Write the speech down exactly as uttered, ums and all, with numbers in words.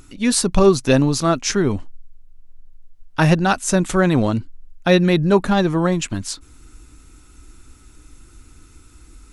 you supposed then was not true. I had not sent for anyone. I had made no kind of arrangements.